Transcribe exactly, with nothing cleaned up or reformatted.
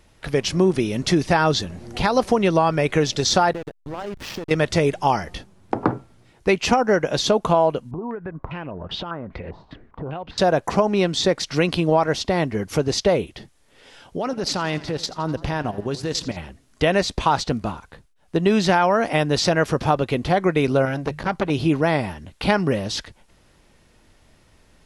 movie in two thousand, California lawmakers decided life should imitate art. They chartered a so-called blue ribbon panel of scientists to help set a chromium six drinking water standard for the state. One of the scientists on the panel was this man, Dennis Postenbach. The NewsHour and the Center for Public Integrity learned the company he ran, ChemRisk,